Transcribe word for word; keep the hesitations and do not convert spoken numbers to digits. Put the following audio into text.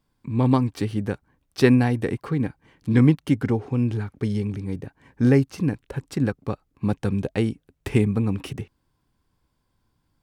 ꯃꯃꯥꯡ ꯆꯍꯤꯗ ꯆꯦꯟꯅꯥꯏꯗ ꯑꯩꯈꯣꯏꯅ ꯅꯨꯃꯤꯠꯀꯤ ꯒ꯭ꯔꯣꯍꯣꯟ ꯂꯥꯛꯄ ꯌꯦꯡꯂꯤꯉꯩꯗ ꯂꯩꯆꯤꯜꯅ ꯊꯠꯆꯤꯜꯂꯛꯄ ꯃꯇꯝꯗ ꯑꯩ ꯊꯦꯝꯕ ꯉꯝꯈꯤꯗꯦ꯫